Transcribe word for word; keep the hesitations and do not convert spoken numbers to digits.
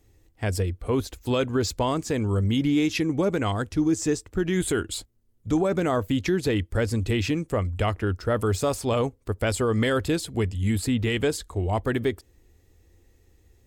has a post-flood response and remediation webinar to assist producers. The webinar features a presentation from Doctor Trevor Suslow, Professor Emeritus with U C Davis Cooperative Ex-